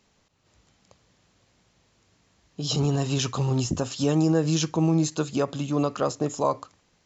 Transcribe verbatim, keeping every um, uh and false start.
я ненавижу коммунистов я ненавижу коммунистов я плюю на красный флаг